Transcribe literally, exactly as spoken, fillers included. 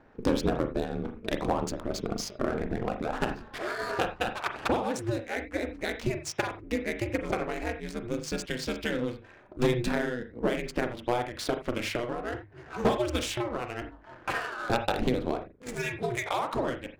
there's never been a Kwanzaa Christmas or anything like that. Well, it's the, I, I, I can't stop, I can't get this out of my head. You said the sister, sister, was, the entire writing staff was black except for the showrunner? What was the showrunner? Uh, he was white. It's like, looking awkward.